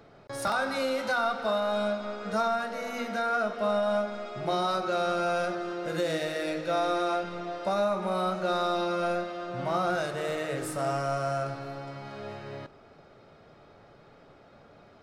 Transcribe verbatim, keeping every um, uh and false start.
सानी दा पा धानी दा पा मा गा रे गा पा मा गा मा रे सा।